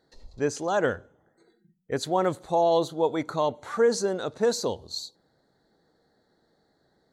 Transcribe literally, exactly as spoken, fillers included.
this letter. It's one of Paul's what we call prison epistles.